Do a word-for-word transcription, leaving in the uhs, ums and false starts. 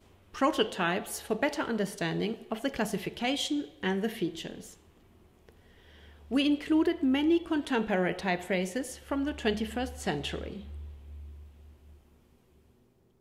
Prototypes for better understanding of the classification and the features. We included many contemporary typefaces from the twenty-first century.